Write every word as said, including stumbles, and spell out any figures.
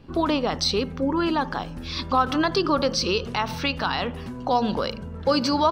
পড়ে গেছে পুরো এলাকায়। ঘটনাটি ঘটেছে আফ্রিকার কঙ্গোয়। ওই যুবক